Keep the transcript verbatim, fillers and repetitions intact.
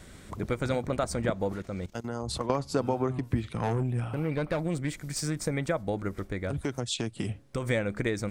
Depois fazer uma plantação de abóbora também. Ah, não, só gosto de abóbora que pisca. Olha. Se eu não me engano, tem alguns bichos que precisam de semente de abóbora pra pegar. Olha o que eu achei aqui. Tô vendo, Cres.